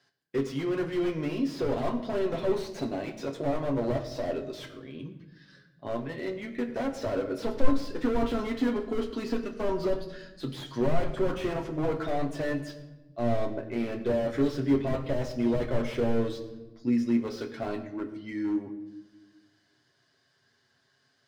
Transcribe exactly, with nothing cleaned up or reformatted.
It's you interviewing me, so I'm playing the host tonight. That's why I'm on the left side of the screen. Um, and, and you get that side of it. So folks, if you're watching on YouTube, of course, please hit the thumbs up. Subscribe to our channel for more content. Um, and uh, if you're listening via podcast and you like our shows, please leave us a kind review.